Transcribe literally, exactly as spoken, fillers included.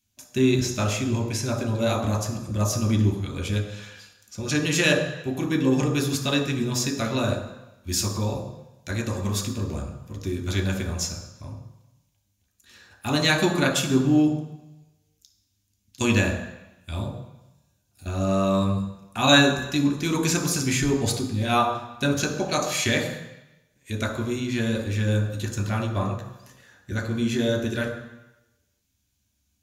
ty starší dluhopisy na ty nové a brát si nový dluh. Jo. Takže samozřejmě, že pokud by dlouhodobě zůstaly ty výnosy takhle vysoko, tak je to obrovský problém pro ty veřejné finance. No. Ale nějakou kratší dobu to jde. Jo. Uh, ale ty, ty úroky se prostě zvyšují postupně a ten předpoklad všech je takový, že, že těch centrálních bank je takový, že teď